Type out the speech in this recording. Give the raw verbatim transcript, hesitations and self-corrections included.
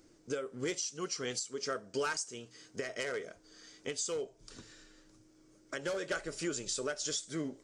the rich nutrients which are blasting that area. And so I know it got confusing, so let's just do